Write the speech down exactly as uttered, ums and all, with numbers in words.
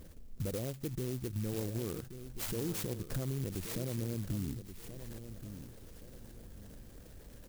But as the days of Noah were, so shall the coming of the Son of Man be.